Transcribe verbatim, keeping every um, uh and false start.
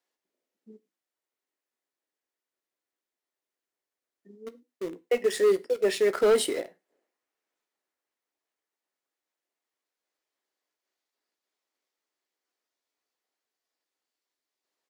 嗯，这个是这个是科学。